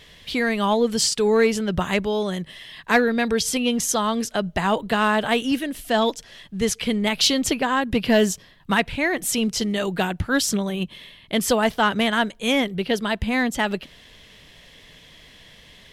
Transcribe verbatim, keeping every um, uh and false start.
hearing all of the stories in the Bible, and I remember singing songs about God. I even felt this connection to God because my parents seemed to know God personally, and so I thought, man, I'm in because my parents have a